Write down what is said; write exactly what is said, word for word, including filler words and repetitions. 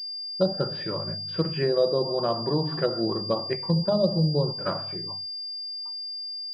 La stazione sorgeva dopo una brusca curva e contava su un buon traffico.